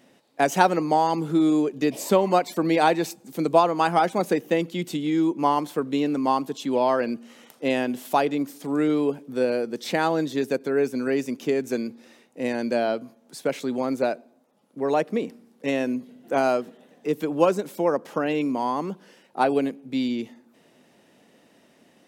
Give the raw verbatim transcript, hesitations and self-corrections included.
as having a mom who did so much for me, I just, from the bottom of my heart, I just want to say thank you to you moms for being the moms that you are and and fighting through the the challenges that there is in raising kids, and and uh, especially ones that were like me. And uh, if it wasn't for a praying mom, I wouldn't be